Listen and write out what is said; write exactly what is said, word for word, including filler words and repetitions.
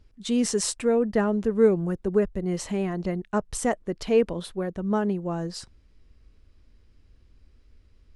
Jesus strode down the room with the whip in his hand and upset the tables where the money was.